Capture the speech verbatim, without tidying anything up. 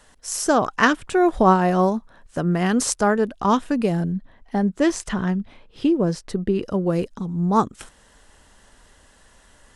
So after a while, the man started off again, and this time he was to be away a month.